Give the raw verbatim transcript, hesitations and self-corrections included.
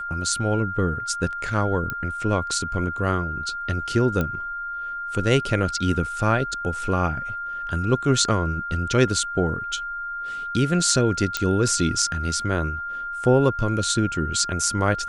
on the smaller birds that cower in flocks upon the ground, and kill them, for they cannot either fight or fly, and lookers on enjoy the sport. Even so did Ulysses and his men fall upon the suitors and smite